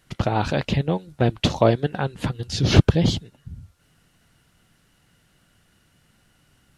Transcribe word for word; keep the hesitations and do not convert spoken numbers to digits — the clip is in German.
Spracherkennung beim Träumen anfangen zu sprechen.